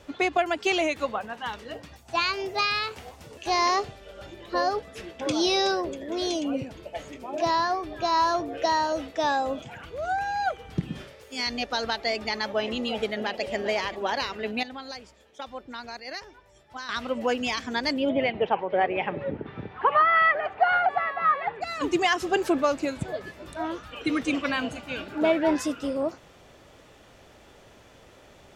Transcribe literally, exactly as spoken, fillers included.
पेपरमा के लेखेको भन्न त हामीले Samba go hope you win go go go go यहाँ नेपालबाट एकजना बहिनी न्युजिल्यान्डबाट खेल्दै आएको भएर हामीले मेलमनलाई सपोर्ट नगरेर उहाँ हाम्रो बहिनी आफ्नो नै न्युजिल्यान्डको सपोर्ट गरे हामी कम अन लेट्स गो सदा लेट्स गो तिमी आफू पनि फुटबल खेल्छौ तिम्रो टिमको नाम चाहिँ के हो मेलबर्न सिटी हो